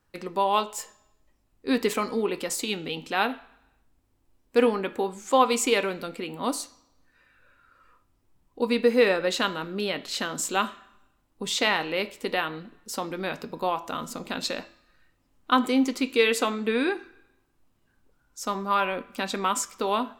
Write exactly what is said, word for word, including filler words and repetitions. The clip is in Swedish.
globalt utifrån olika synvinklar beroende på vad vi ser runt omkring oss. Och vi behöver känna medkänsla och kärlek till den som du möter på gatan som kanske antingen inte tycker som du, som har kanske mask då,